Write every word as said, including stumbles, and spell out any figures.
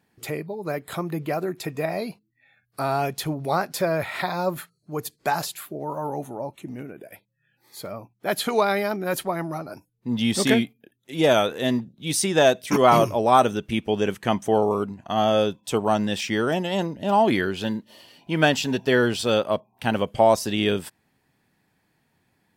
table that come together today uh, to want to have what's best for our overall community. So that's who I am. And that's why I'm running. You see, okay. Yeah, and you see that throughout a lot of the people that have come forward uh, to run this year and, and, and all years. And you mentioned that there's a, a kind of a paucity of